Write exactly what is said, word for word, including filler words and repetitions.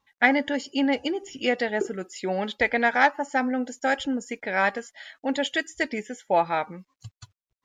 Eine durch ihn initiierte Resolution der Generalversammlung des Deutschen Musikrates unterstützte dieses Vorhaben.